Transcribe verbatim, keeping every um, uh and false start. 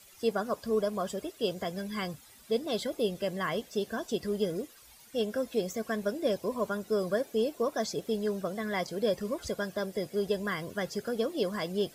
Chị Võ Ngọc Thu đã mở sổ tiết kiệm tại ngân hàng, đến nay số tiền kèm lãi chỉ có chị Thu giữ. Hiện câu chuyện xoay quanh vấn đề của Hồ Văn Cường với phía cố ca sĩ Phi Nhung vẫn đang là chủ đề thu hút sự quan tâm từ cư dân mạng và chưa có dấu hiệu hạ nhiệt.